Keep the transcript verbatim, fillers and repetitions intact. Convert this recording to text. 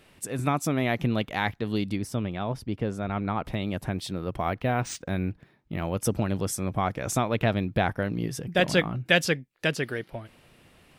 it's, it's not something I can like actively do something else, because then I'm not paying attention to the podcast, and you know, what's the point of listening to the podcast? It's not like having background music. That's going a on. that's a that's a great point.